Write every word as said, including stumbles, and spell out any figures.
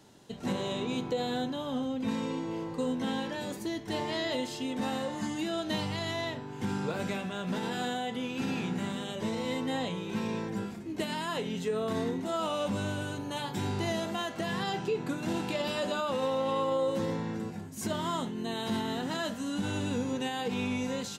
ていたのに困らせてしまうよね。わがままになれない。大丈夫なんてまた聞くけど、そんなはずないでしょ。